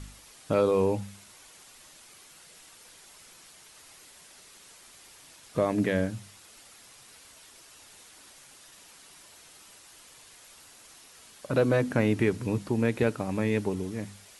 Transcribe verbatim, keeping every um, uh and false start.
Hello. काम क्या है? अरे मैं कहीं पे भी हूँ, तुम्हें क्या काम है ये बोलोगे?